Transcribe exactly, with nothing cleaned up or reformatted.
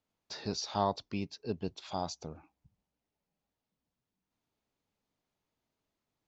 His heart beat a bit faster.